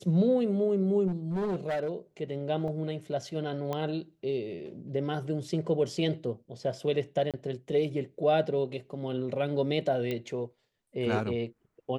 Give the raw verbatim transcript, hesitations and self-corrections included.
muy, muy, muy, muy raro que tengamos una inflación anual eh, de más de un cinco por ciento. O sea, suele estar entre el tres y el cuatro, que es como el rango meta, de hecho, eh, Claro. eh,